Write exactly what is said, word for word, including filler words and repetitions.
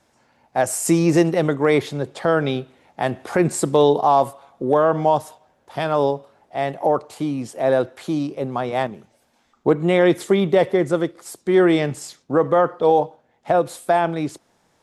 a seasoned immigration attorney and principal of Wormuth, Pennell and Ortiz L L P in Miami. With nearly three decades of experience, Roberto helps families